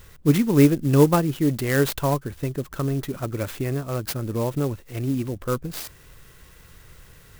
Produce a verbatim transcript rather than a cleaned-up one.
Would you believe it? Nobody here dares talk or think of coming to Agrafena Alexandrovna with any evil purpose.